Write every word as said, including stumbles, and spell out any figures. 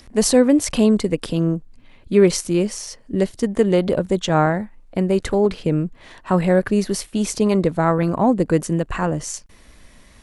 The servants came to the king. Eurystheus lifted the lid of the jar, and they told him how Heracles was feasting and devouring all the goods in the palace.